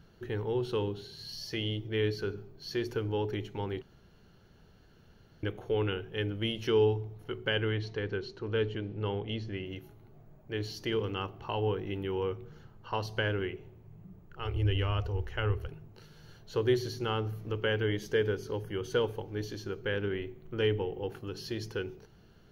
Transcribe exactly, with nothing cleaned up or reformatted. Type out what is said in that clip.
You can also see there's a system voltage monitor in the corner and visual battery status to let you know easily if there's still enough power in your house battery um, in the yard or caravan. So this is not the battery status of your cell phone. This is the battery label of the system